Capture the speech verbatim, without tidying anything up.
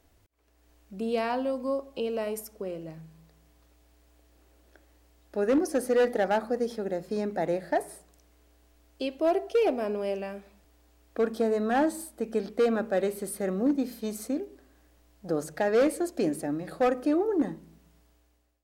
Diálogo en la escuela. ¿Podemos hacer el trabajo de geografía en parejas? ¿Y por qué, Manuela? Porque además de que el tema parece ser muy difícil, dos cabezas piensan mejor que una.